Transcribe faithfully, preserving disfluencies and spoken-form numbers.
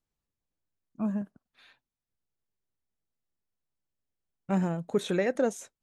Aham. Aham. Curte letras?